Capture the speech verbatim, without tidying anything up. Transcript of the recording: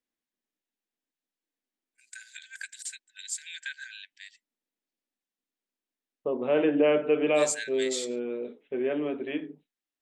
خلي بالك انت خسرت الاسئله انا اللي في بالي. طب هل اللاعب ده بيلعب اسال في ماشي. في ريال مدريد؟